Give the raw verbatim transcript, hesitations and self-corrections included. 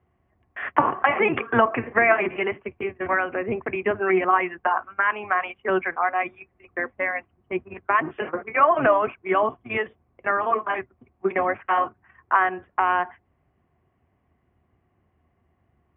I think, look, it's a very idealistic view of the world. I think what he doesn't realise is that many, many children are now using their parents and taking advantage of it. We all know it. We all see it in our own lives. We know ourselves. And uh,